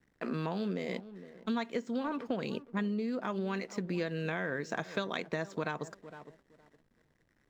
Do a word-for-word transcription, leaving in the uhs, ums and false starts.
moment. I'm like, it's one point I knew I wanted to be a nurse. I felt like that's what I was